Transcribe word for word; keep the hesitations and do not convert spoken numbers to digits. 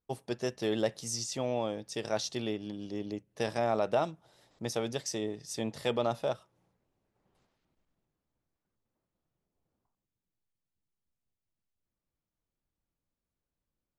sauf peut-être euh, l'acquisition, euh, tu sais, racheter les, les, les terrains à la dame, mais ça veut dire que c'est, c'est une très bonne affaire.